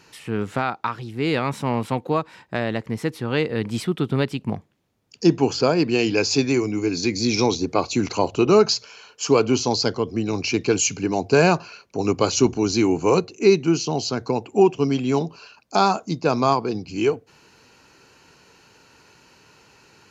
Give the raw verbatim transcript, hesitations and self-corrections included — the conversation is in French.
va arriver, hein, sans, sans quoi euh, la Knesset serait euh, dissoute automatiquement. Et pour ça, eh bien, il a cédé aux nouvelles exigences des partis ultra-orthodoxes, soit deux cent cinquante millions de shekels supplémentaires pour ne pas s'opposer au vote, et deux cent cinquante autres millions à Itamar Ben-Gvir